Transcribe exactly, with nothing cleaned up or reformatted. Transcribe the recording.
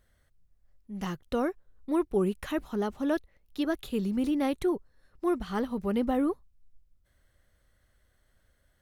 Doctor, মোৰ পৰীক্ষাৰ ফলাফলত কিবা খেলিমেলি নাইতো? মোৰ ভাল হ'বনে বাৰু?